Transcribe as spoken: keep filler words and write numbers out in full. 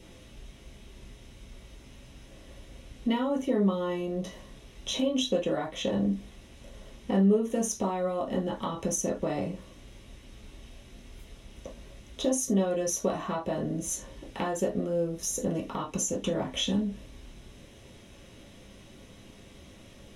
Now with your mind, change the direction and move the spiral in the opposite way. Just notice what happens as it moves in the opposite direction.